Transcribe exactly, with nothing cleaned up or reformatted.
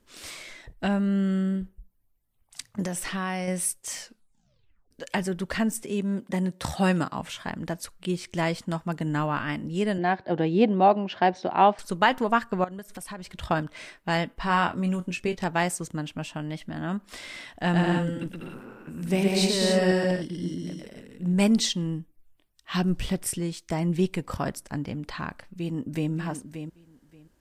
Ähm, das heißt, also du kannst eben deine Träume aufschreiben. Dazu gehe ich gleich nochmal genauer ein. Jede Nacht oder jeden Morgen schreibst du auf, sobald du wach geworden bist, was habe ich geträumt? Weil ein paar Minuten später weißt du es manchmal schon nicht mehr. Ne? Ähm, welche Menschen haben plötzlich deinen Weg gekreuzt an dem Tag? Wen, wem hast, wem, wem